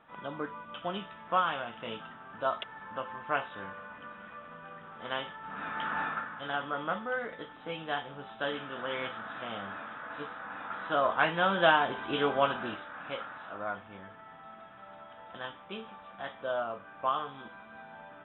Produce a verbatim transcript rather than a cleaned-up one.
number twenty-five, I think, the the professor, and I and I remember it saying that it was studying the layers in sand. Just, so I know that it's either one of these pits around here, and I think it's at the bottom